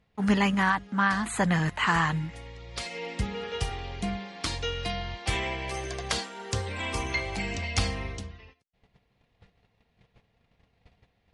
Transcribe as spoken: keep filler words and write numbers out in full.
มีรายงานมาเสนอทาน